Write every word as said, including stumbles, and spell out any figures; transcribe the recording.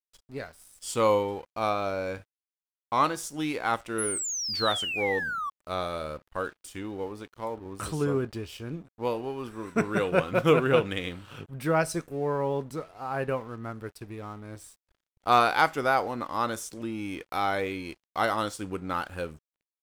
Yes. So, uh, honestly, after Jurassic World uh, Part two, what was it called? What was Clue Edition. Well, what was the real one? The real name? Jurassic World, I don't remember, to be honest. Uh, after that one, honestly, I I honestly would not have